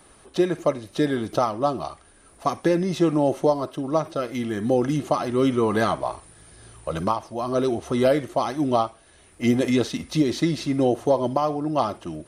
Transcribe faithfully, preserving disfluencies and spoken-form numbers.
tele fa tele le taulanga fa pernisio no fuanga tu lata i le moli fa ilo ilo le ava o le mafuanga le o fa ia i fa unga ina ia si tia si si no fuanga maulunga tu